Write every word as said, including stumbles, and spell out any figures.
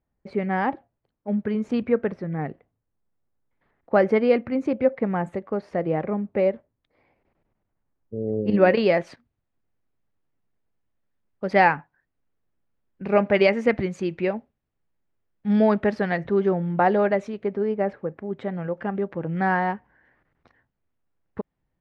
Seleccionar un principio personal. ¿Cuál sería el principio que más te costaría romper y lo Eh, harías? O sea, romperías ese principio muy personal tuyo, un valor así que tú digas, juepucha, no lo cambio por nada.